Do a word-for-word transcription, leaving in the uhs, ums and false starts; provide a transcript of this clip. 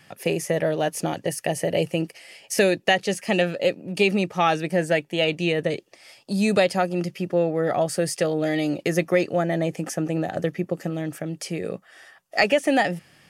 face it or let's not discuss it. I think so that just kind of it gave me pause because like the idea that you by talking to people were also still learning is a great one, and I think something that other people can learn from too. I guess in that